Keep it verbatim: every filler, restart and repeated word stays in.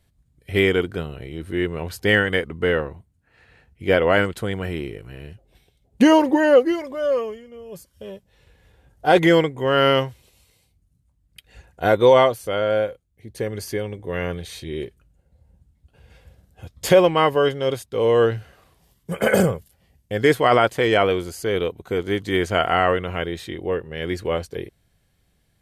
head of the gun. You feel me? I'm staring at the barrel. He got it right in between my head, man. Get on the ground, get on the ground. You know what I'm saying? I get on the ground. I go outside. He tell me to sit on the ground and shit. I tell him my version of the story. And this while I tell y'all it was a setup, because it's just how I already know how this shit work, man. At least where I stay.